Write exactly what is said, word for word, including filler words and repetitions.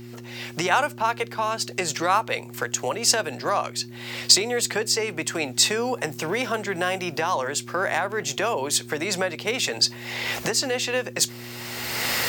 The out-of-pocket cost is dropping for twenty-seven drugs. Seniors could save between two and three hundred ninety dollars per average dose for these medications. This initiative is